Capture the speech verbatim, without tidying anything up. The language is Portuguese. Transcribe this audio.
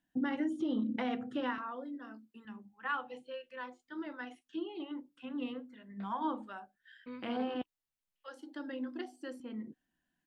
Mas assim, é porque a aula ina- inaugural vai ser grátis também, mas quem, en- quem entra nova, Uhum. fosse também não precisa ser.